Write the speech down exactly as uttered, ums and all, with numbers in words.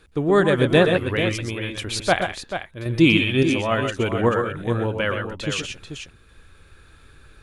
The word evidently raised me in its respect, and indeed it is a large good word, and will bear repetition.